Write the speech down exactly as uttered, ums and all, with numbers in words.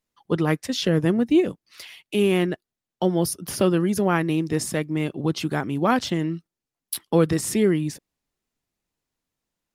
would like to share them with you. And almost, so the reason why I named this segment, What You Got Me Watching, or this series,